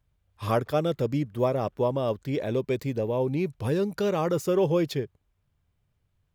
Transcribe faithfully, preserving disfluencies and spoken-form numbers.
હાડકાના તબીબ દ્વારા આપવામાં આવતી એલોપેથી દવાઓની ભયંકર આડઅસરો હોય છે.